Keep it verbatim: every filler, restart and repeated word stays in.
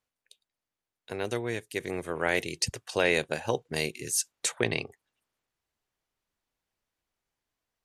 Another way of giving variety to the play of a helpmate is "twinning".